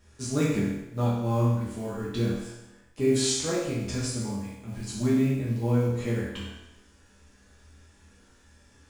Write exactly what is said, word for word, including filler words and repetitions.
Lincoln, not long before her death, gave striking testimony of his winning and loyal character.